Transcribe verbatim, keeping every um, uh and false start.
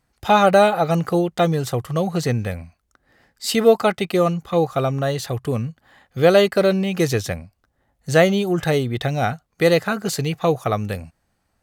फाहादआ आगानखौ तामिल सावथुनाव होजेनदों, शिवकार्तिकेयन फाव खालामनाय सावथुन वेलाइकरननि गेजेरजों, जायनि उल्थायै बिथाङा बेरेखा गोसोनि फाव खालामदों।